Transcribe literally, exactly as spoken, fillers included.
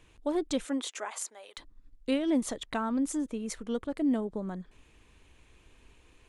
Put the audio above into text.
What a difference dress made. Earl in such garments as these would look like a nobleman.